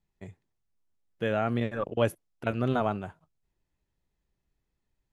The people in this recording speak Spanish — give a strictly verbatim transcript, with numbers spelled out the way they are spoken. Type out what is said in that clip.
¿Te daba miedo? O estando en la banda.